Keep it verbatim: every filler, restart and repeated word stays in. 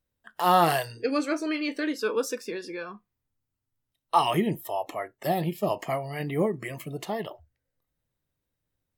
on. It was WrestleMania thirty, so it was six years ago. Oh, he didn't fall apart then. He fell apart when Randy Orton beat him for the title.